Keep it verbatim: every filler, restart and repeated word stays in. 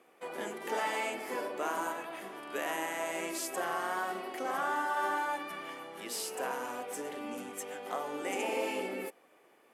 Een klein gebaar, wij staan klaar. Je staat er niet alleen.